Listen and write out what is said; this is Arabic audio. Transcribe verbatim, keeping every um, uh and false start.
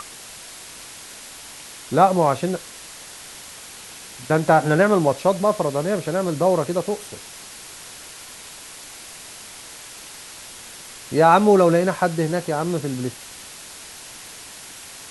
لا ما هو عشان ده انت احنا نعمل ماتشات بقى فردانيه، مش هنعمل دوره كده تقصر. يا عم ولو لقينا حد هناك يا عم في البلاي